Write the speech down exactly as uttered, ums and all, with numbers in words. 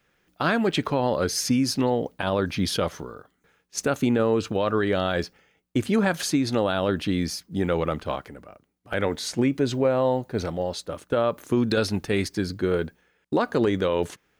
I'm what you call a seasonal allergy sufferer. Stuffy nose, watery eyes. If you have seasonal allergies, you know what I'm talking about. I don't sleep as well because I'm all stuffed up. Food doesn't taste as good. Luckily, though,